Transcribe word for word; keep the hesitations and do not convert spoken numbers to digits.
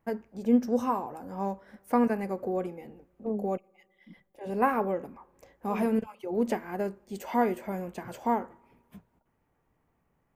它已经煮好了，然后放在那个锅里面，嗯锅里面就是辣味儿的嘛。然后还有嗯那种油炸的一串儿一串儿那种炸串儿，